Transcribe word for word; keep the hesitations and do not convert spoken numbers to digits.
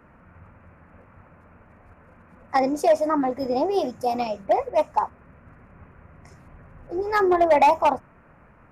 അതിനുശേഷം നമ്മൾക്ക് ഇതിനെ വേവിക്കാനായിട്ട് വെക്കാം. ഇനി നമ്മളിവിടെ കുറച്ച്